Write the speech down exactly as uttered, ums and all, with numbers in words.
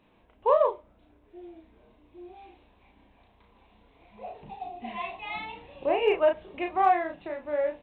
Woo! Wait, let's give her her turn first.